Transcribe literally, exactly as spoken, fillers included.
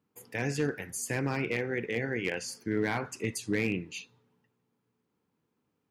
with desert and semi-arid areas throughout its range.